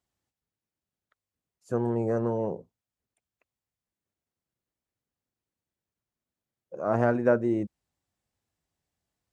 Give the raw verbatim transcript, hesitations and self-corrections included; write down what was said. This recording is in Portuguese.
Se eu não me engano, a realidade